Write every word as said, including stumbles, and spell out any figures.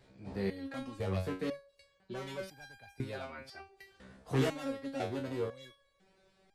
del campus de Albacete, la Universidad de Castilla-La Mancha. Julián, ¿qué tal? Bienvenido.